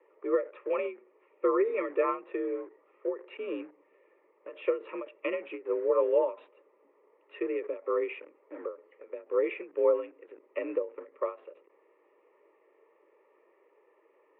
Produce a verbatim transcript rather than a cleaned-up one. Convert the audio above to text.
We were at twenty-three and we're down to fourteen. That shows how much energy the water lost to the evaporation. Remember, evaporation boiling is an endothermic process.